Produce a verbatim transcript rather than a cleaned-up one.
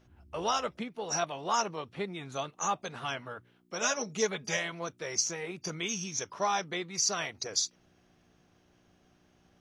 A lot of people have a lot of opinions on Oppenheimer, but I don't give a damn what they say. To me, he's a crybaby scientist.